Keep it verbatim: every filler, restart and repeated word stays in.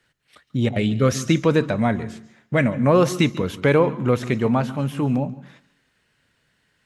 Y hay dos tipos de tamales. Bueno, no dos tipos, pero los que yo más consumo